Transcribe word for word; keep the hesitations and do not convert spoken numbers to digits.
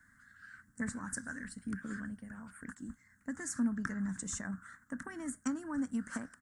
There's lots of others if you really want to get all freaky, but this one will be good enough to show. The point is, anyone that you pick